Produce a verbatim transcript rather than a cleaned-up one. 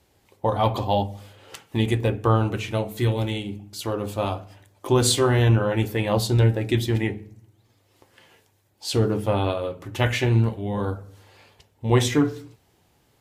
or alcohol, and you get that burn, but you don't feel any sort of uh, glycerin or anything else in there that gives you any sort of uh, protection or moisture.